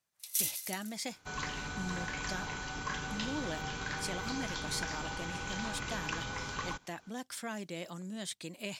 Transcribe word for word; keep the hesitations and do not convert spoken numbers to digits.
tehkäämme se, mutta mulle siellä Amerikassa valkeni ja myös täällä, että Black Friday on myöskin ehkä